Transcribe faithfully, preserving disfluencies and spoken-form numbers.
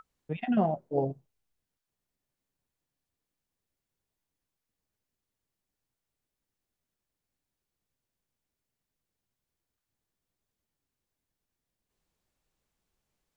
¿Bien o, o-